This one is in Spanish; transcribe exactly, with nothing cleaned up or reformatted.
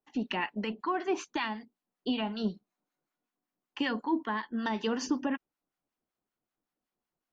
geográfica de Kurdistán iraní, que ocupa mayor superficie.